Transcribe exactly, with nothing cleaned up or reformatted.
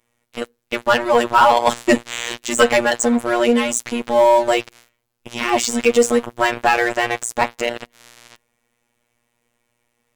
it, it went really well. She's like, I met some really nice people, like, yeah, she's like, it just, like, went better than expected.